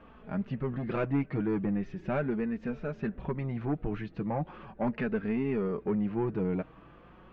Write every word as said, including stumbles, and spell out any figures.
un petit peu plus gradé que le B N S S A. Le B N S S A, c'est le premier niveau pour justement encadrer euh, au niveau de la